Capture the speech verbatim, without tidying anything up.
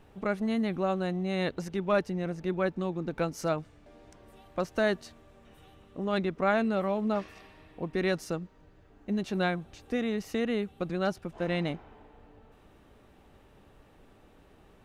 Упражнение главное не сгибать и не разгибать ногу до конца. Поставить ноги правильно, ровно, упереться. И начинаем. четыре серии по двенадцать повторений.